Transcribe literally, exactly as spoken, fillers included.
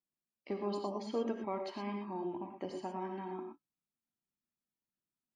It was also the part-time home of the Savannah